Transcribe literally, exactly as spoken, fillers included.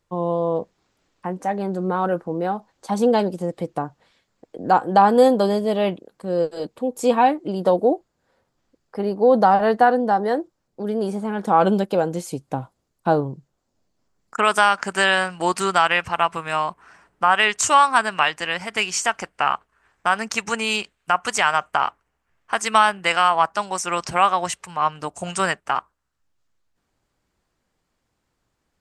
어, 반짝이는 눈망울을 보며 자신감 있게 대답했다. 나, 나는 너네들을 그 통치할 리더고, 그리고 나를 따른다면 우리는 이 세상을 더 아름답게 만들 수 있다. 다음. 그러자 그들은 모두 나를 바라보며 나를 추앙하는 말들을 해대기 시작했다. 나는 기분이 나쁘지 않았다. 하지만 내가 왔던 곳으로 돌아가고 싶은 마음도 공존했다.